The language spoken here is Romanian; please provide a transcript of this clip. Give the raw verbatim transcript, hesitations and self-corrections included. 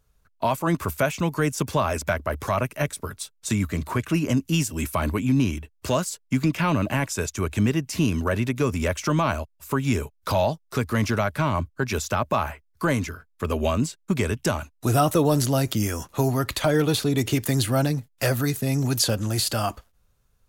Offering professional-grade supplies backed by product experts so you can quickly and easily find what you need. Plus, you can count on access to a committed team ready to go the extra mile for you. Call, click Grainger dot com, or just stop by. Grainger, for the ones who get it done. Without the ones like you, who work tirelessly to keep things running, everything would suddenly stop.